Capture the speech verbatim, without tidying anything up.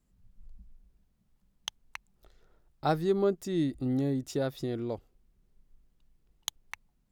Aviye manti nyai tiafiyɛ lɔ